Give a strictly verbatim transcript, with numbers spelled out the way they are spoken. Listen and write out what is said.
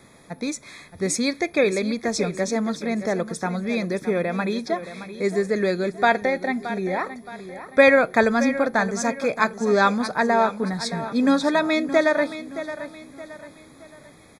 Matiz, decirte que hoy la invitación que hacemos frente a lo que estamos viviendo de fiebre amarilla es desde luego el parte de tranquilidad, pero acá lo más importante es a que acudamos a la vacunación y no solamente a la región